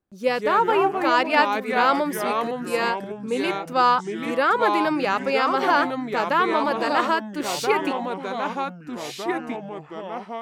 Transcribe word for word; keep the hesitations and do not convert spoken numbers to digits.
यदा वयं कार्यात् विरामं स्वीकृत्य मिलित्वा विरामदिनं यापयामः तदा मम दलः तुष्यति।